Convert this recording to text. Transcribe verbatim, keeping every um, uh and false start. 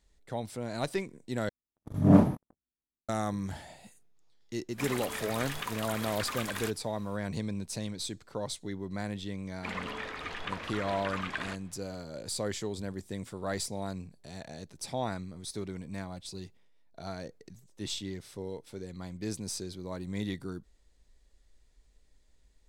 confident. And I think, you know, um, it, it did a lot for him. You know, I know I spent a bit of time around him and the team at Supercross. We were managing um, you know, P R and, and uh, socials and everything for Raceline at the time. I was still doing it now, actually, uh, this year for, for their main businesses with I D Media Group.